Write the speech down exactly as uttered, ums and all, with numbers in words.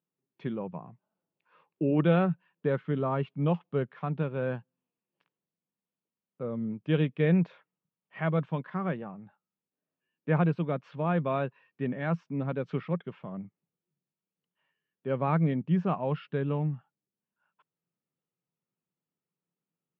Tiller war. Oder der vielleicht noch bekanntere ähm, Dirigent Herbert von Karajan. Der hatte sogar zwei, weil den ersten hat er zu Schrott gefahren. Der Wagen in dieser Ausstellung